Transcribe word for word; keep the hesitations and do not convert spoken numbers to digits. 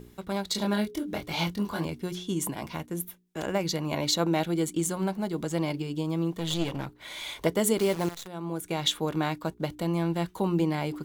alapanyagcsere mellett többet tehetünk anélkül, hogy híznánk. Hát ez a legzseniálisabb, mert hogy az izomnak nagyobb az energiaigénye, mint a zsírnak. Tehát ezért érdemes olyan mozgásformákat betenni, amivel kombináljuk a